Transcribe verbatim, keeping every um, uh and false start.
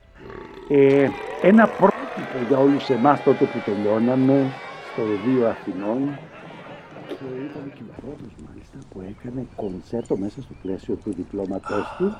Ε, ένα πρότυπο για όλους εμάς τότε που τελειώναμε στο Οδείο Αθηνών, και ήταν και ο πρώτος μάλιστα που έκανε κονσέρτο μέσα στο πλαίσιο του διπλώματός του